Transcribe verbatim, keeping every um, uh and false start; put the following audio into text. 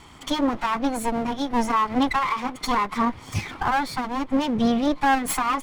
के मुताबिक जिंदगी गुजारने का अहद किया था और शरीयत में बीवी पर सास